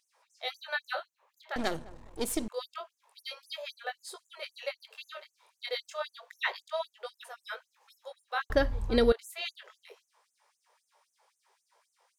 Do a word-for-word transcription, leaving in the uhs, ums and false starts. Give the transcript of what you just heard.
e sunagal kitangal e siggoto eɗen jeehi ladde sukkuneji leɗɗe keƴuɗe eɗen cooño kaaƴe cowɗe ɗo gasam tan goɓɓaka ina waɗi seejo ɗum ɓe